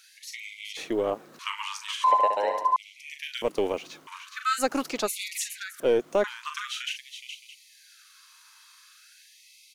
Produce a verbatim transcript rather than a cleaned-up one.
Siła. Warto uważać. Chyba za krótki czas. E, tak.